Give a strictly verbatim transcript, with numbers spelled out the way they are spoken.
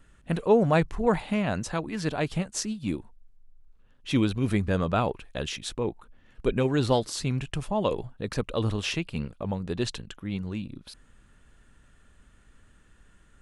And oh, my poor hands, how is it I can't see you?" She was moving them about as she spoke, but no result seemed to follow, except a little shaking among the distant green leaves.